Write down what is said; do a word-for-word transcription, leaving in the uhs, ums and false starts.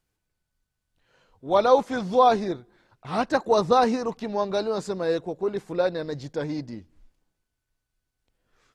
walau fi dhahir, hata kwa dhahir ukimwangalia unasema yeye kwa kweli fulani anajitahidi.